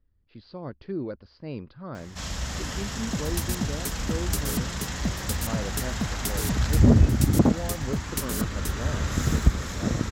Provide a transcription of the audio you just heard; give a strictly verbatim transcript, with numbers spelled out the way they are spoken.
She saw, too, at the same time, the inky blazing gas stove burner, the pile of pesticides, warm with the burner of the ground.